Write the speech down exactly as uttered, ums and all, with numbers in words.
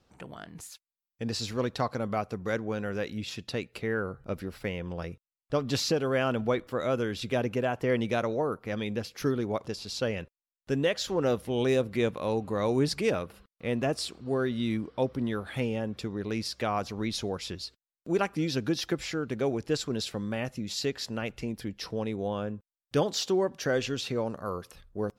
ones. And this is really talking about the breadwinner, that you should take care of your family. Don't just sit around and wait for others. You got to get out there and you got to work. I mean, that's truly what this is saying. The next one of live, give, oh, grow is give. And that's where you open your hand to release God's resources. We like to use a good scripture to go with this one is from Matthew six, nineteen through twenty-one. Don't store up treasures here on earth, where